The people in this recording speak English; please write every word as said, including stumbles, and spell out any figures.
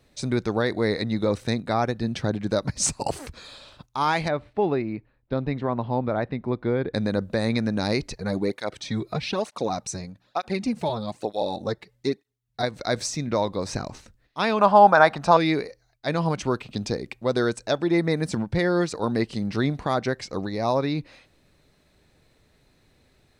and do it the right way, and you go, thank God I didn't try to do that myself. I have fully done things around the home that I think look good, and then a bang in the night, and I wake up to a shelf collapsing, a painting falling off the wall. Like it, I've I've seen it all go south. I own a home, and I can tell you, I know how much work it can take, whether it's everyday maintenance and repairs or making dream projects a reality.